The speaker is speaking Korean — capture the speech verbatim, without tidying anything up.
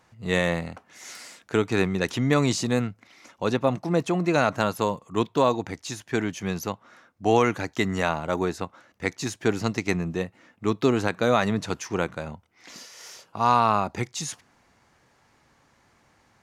예. 그렇게 됩니다. 김명희 씨는 어젯밤 꿈에 쫑디가 나타나서 로또하고 백지수표를 주면서 뭘 갖겠냐라고 해서 백지수표를 선택했는데 로또를 살까요? 아니면 저축을 할까요? 아, 백지수